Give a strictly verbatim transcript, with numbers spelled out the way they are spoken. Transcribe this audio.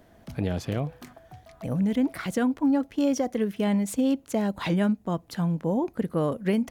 안녕하세요. 네, 오늘은 가정폭력 피해자들을 위한 세입자 관련법 정보 그리고 렌트